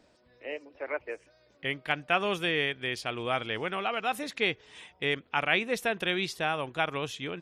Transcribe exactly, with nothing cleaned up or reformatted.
Eh, muchas gracias. Encantados de, de saludarle. Bueno, la verdad es que eh, a raíz de esta entrevista, don Carlos, yo